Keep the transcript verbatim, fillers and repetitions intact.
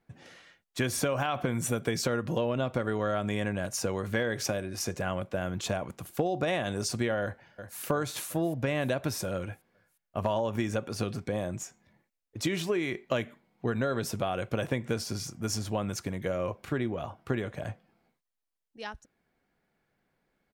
just so happens that they started blowing up everywhere on the internet. So we're very excited to sit down with them and chat with the full band. This will be our, our first full band episode of all of these episodes with bands. It's usually like we're nervous about it, but I think this is this is one that's going to go pretty well, pretty okay. Yeah.